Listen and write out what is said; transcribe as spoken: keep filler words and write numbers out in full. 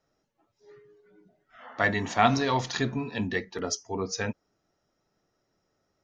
Bei den Fernsehauftritten entdeckte das Produzentenex